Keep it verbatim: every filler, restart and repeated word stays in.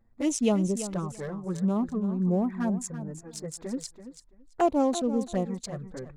This youngest daughter was not only more handsome than her sisters, but also was better tempered.